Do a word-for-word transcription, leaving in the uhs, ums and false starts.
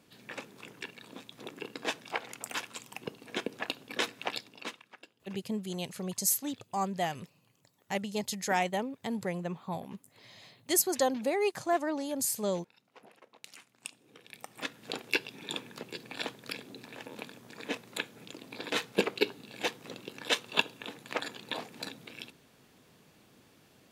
It'd be convenient for me to sleep on them. I began to dry them and bring them home. This was done very cleverly and slowly.